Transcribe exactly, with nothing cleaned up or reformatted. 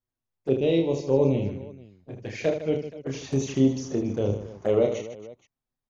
The day was dawning, and the shepherd urged his sheep in the direction